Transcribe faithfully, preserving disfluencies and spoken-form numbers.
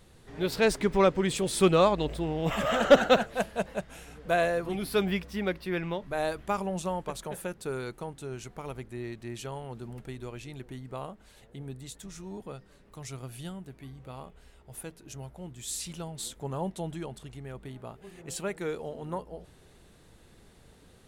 Ne serait-ce que pour la pollution sonore dont on... bah, dont nous sommes victimes actuellement. Bah, parlons-en, parce qu'en fait, euh, quand euh, je parle avec des, des gens de mon pays d'origine, les Pays-Bas, ils me disent toujours, euh, quand je reviens des Pays-Bas, en fait, je me rends compte du silence qu'on a entendu, entre guillemets, aux Pays-Bas. Et c'est vrai qu'on... On, on,